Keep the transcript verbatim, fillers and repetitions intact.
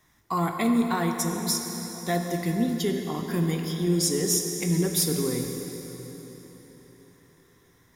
Are any items that the comedian or comic uses in an absurd way?